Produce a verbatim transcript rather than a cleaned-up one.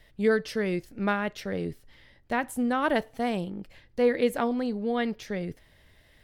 your truth, my truth. That's not a thing. There is only one truth.